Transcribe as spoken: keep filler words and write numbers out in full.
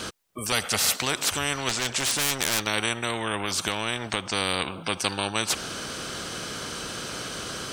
like the split screen was interesting, and I didn't know where it was going, but the but the moments